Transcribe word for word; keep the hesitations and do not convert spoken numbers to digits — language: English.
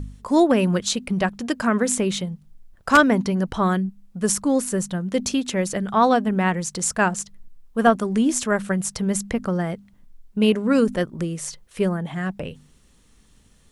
cool way in which she conducted the conversation, commenting upon the school system, the teachers, and all other matters discussed, without the least reference to Miss Picolet, made Ruth, at least, feel unhappy.